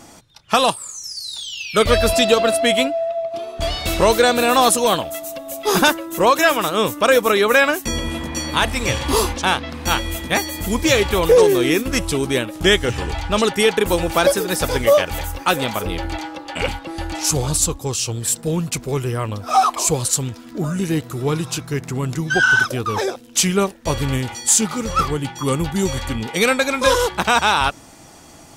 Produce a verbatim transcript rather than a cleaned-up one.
Hello, doctor Christy Joban speaking. പ്രോഗ്രാമിനാണോ അസുഖമാണോ? പ്രോഗ്രാമാണോ? പറയൂ പറയൂ, എവിടെയാണ്? ആറ്റിങ്ങൽ. ആ ആ പുതിയ ഐറ്റം ഉണ്ടോന്നോ? എന്ത് ചോദ്യമാണ്? ദേ കേട്ടോളൂ, നമ്മൾ തിയേറ്ററിൽ പോകുമ്പോൾ പരസ്യത്തിന് ശബ്ദം കേൾക്കാറില്ല. അത് ഞാൻ പറഞ്ഞു തരാം. ശ്വാസകോശം സ്പോഞ്ച് പോലെയാണ്. ശ്വാസം ഉള്ളിലേക്ക് വലിച്ചു കയറ്റുവാൻ രൂപപ്പെടുത്തിയത്. ചിലർ അതിനെ സിഗരറ്റ് വലിക്കുവാൻ ഉപയോഗിക്കുന്നു. എങ്ങനെയുണ്ട് എങ്ങനെയുണ്ട്?